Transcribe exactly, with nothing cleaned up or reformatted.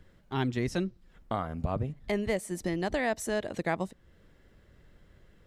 I'm Jason. I'm Bobby. And this has been another episode of the Gravel...